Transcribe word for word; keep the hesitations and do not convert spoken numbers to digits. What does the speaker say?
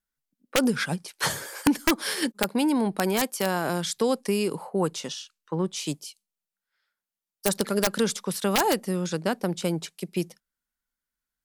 подышать. Ну, как минимум понять, что ты хочешь получить. Потому что когда крышечку срывает, и уже, да, там чайничек кипит,